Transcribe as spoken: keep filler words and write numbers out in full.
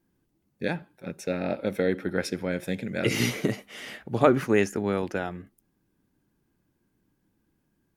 Yeah, that's uh, a very progressive way of thinking about it. Well, hopefully as the world um,